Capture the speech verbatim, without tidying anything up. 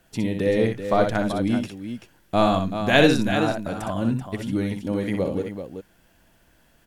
a day, five times a week. Um, that is that not is not a ton. ton if you know anything about lifting.